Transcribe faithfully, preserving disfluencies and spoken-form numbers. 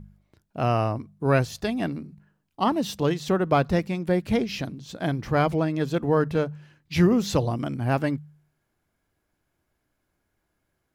uh, resting and, honestly, sort of by taking vacations and traveling, as it were, to Jerusalem and having